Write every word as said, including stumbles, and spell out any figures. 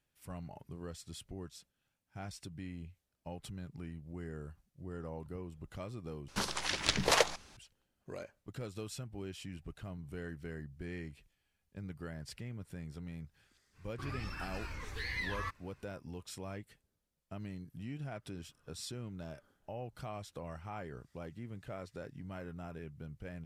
from the rest of the sports has to be ultimately where where it all goes because of those right because those simple issues become very, very big in the grand scheme of things. I mean, budgeting out what what that looks like, I mean, you'd have to assume that all costs are higher, like even costs that you might have not have been paying